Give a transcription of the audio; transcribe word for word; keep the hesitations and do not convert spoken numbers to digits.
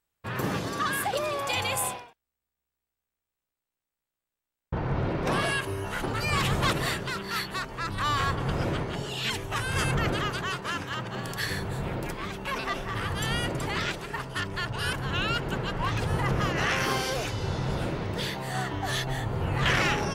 I'll save you, Dennis!